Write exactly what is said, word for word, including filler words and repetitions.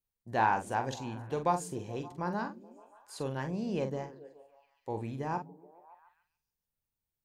Dá zavřít do basy hejtmana, co na ní jede, povídá